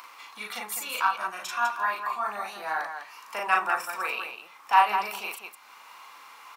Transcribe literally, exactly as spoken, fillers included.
You can see up in the top right corner here the number three. That indicates